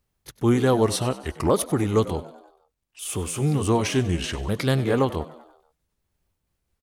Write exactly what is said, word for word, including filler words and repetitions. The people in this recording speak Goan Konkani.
पयल्या वर्सा एकलोच पडिल्लो तो. सोंसूंक नजो अशे निर्शेवणेंतल्यान गेलो तो.